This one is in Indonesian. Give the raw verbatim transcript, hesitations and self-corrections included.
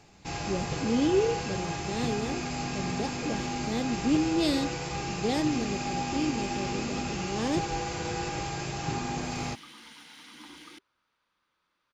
yakni mereka yang mendakwahkan dinnya dan menetapi metode dakwah